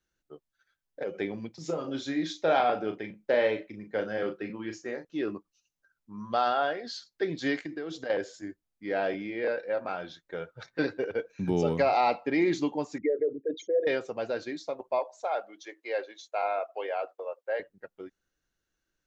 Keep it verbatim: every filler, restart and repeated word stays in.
É, eu tenho muitos anos de estrada, eu tenho técnica, né? Eu tenho isso e aquilo. Mas tem dia que Deus desce. E aí é, é a mágica. Só que Boa. a, a atriz não conseguia ver muita diferença, mas a gente está no palco, sabe? O dia que a gente está apoiado pela técnica, pelo